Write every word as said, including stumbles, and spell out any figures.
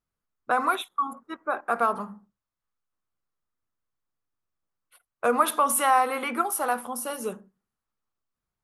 Bah, moi, je pensais pas... Ah, pardon. Euh, moi, je pensais à l'élégance à la française.